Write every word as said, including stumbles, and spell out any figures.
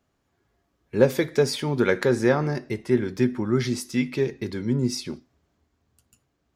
L'affectation de la caserne était le dépôt logistique et de munitions.